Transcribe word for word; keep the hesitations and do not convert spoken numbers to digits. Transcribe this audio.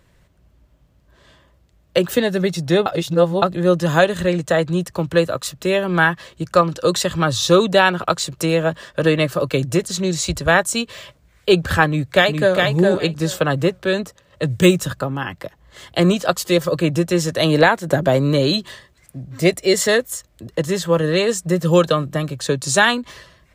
Ik vind het een beetje dubbel. Je wilt de huidige realiteit niet compleet accepteren. Maar je kan het ook zeg maar zodanig accepteren. Waardoor je denkt van oké, okay, dit is nu de situatie. Ik ga nu kijken, nu kijken hoe ik dus vanuit dit punt het beter kan maken. En niet accepteren van oké, okay, dit is het en je laat het daarbij. Nee, dit is het. Het is wat het is. Dit hoort dan denk ik zo te zijn.